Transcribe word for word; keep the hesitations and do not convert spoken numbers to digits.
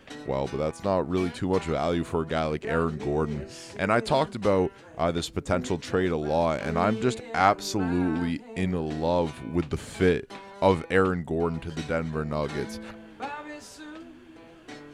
well, but that's not really too much value for a guy like Aaron Gordon. And I talked about uh, this potential trade a lot, and I'm just absolutely in love with the fit of Aaron Gordon to the Denver Nuggets.